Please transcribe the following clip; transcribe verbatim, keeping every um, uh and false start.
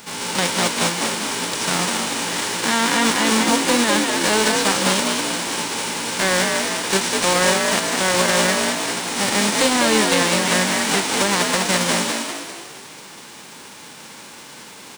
like help them. So uh, I'm I'm hoping that it'll just stop me or the store, pet store, whatever, and, and see how he's doing or what happens to him.